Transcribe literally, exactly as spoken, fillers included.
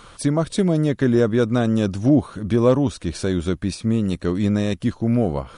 Ці магчыма некалі аб'яднанне двух беларускіх саюзаў пісьменнікаў і на якіх умовах?